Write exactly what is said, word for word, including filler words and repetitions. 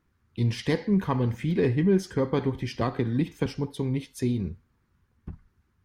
In Städten kann man viele Himmelskörper durch die starke Lichtverschmutzung nicht sehen.